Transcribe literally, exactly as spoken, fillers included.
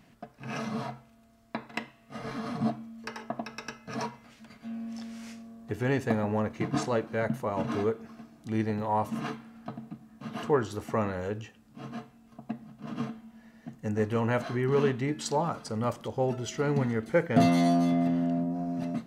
If anything, I want to keep a slight back file to it, leading off towards the front edge. And they don't have to be really deep slots, enough to hold the string when you're picking.